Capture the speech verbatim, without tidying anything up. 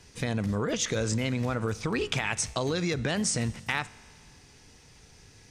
Fan of Mariska is naming one of her three cats Olivia Benson after